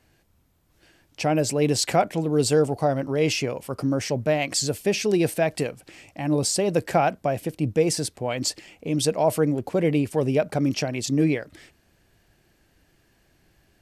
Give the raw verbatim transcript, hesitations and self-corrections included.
China's latest cut to the reserve requirement ratio for commercial banks is officially effective. Analysts say the cut, by fifty basis points, aims at offering liquidity for the upcoming Chinese New Year.